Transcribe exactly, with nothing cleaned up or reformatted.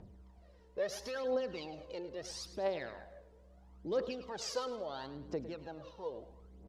They're still living in despair, looking for someone to give them hope.